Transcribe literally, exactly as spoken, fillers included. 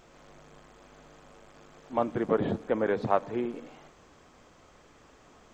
मंत्रिपरिषद के मेरे साथी,